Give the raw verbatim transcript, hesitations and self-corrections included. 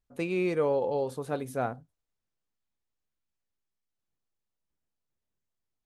compartir o, o socializar.